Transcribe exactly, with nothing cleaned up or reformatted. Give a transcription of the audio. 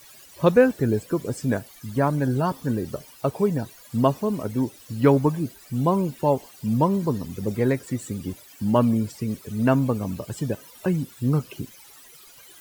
Hubble telescope ꯑꯁꯤꯅ ꯌꯥꯝꯅ ꯂꯥꯞꯅ ꯂꯩꯕ ꯑꯩꯈꯣꯏꯅ ꯃꯐꯝ ꯑꯗꯨ ꯌꯧꯕꯒꯤ ꯃꯪꯐꯥꯎ ꯃꯪꯕ ꯉꯝꯗꯕ ꯒꯦꯂꯦꯛꯁꯤꯁꯤꯡꯒꯤ ꯃꯃꯤꯁꯤꯡ ꯅꯝꯕ ꯉꯝꯕ ꯑꯁꯤꯗ ꯑꯩ ꯉꯛꯈꯤ꯫